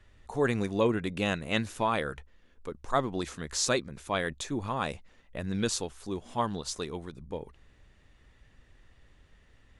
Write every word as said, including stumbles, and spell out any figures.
Accordingly loaded again and fired, but probably from excitement fired too high, and the missile flew harmlessly over the boat.